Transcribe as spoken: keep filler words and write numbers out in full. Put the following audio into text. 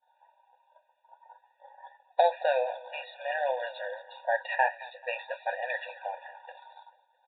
Also, these mineral reserves are taxed based upon energy content.